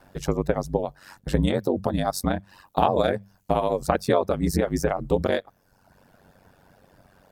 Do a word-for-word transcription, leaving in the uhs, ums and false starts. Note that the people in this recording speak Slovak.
čo to teraz bola. Takže nie je to úplne jasné, ale uh, zatiaľ tá vízia vyzerá dobre.